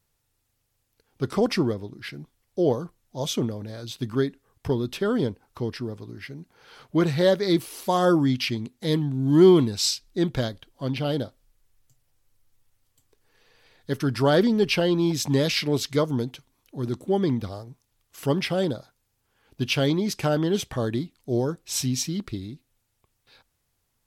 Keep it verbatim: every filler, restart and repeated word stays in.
The Culture Revolution, or also known as the Great Proletarian Culture Revolution, would have a far-reaching and ruinous impact on China. After driving the Chinese nationalist government, or the Kuomintang, from China, the Chinese Communist Party, or C C P,